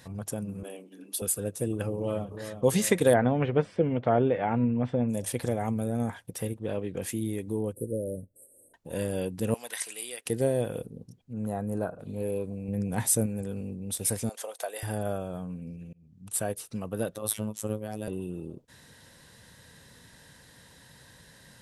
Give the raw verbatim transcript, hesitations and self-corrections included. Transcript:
عامة من المسلسلات اللي هو هو في فكرة، يعني هو مش بس متعلق عن مثلا الفكرة العامة اللي أنا حكيتها لك، بقى بيبقى فيه جوه كده آه، دراما داخلية كده. يعني لا، من أحسن المسلسلات اللي أنا اتفرجت عليها من ساعة ما بدأت أصلا أتفرج على